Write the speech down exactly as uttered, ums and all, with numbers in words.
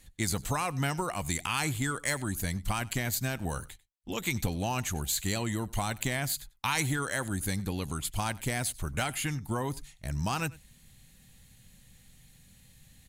is a proud member of the I Hear Everything Podcast Network. Looking to launch or scale your podcast? I Hear Everything delivers podcast production, growth, and monetization.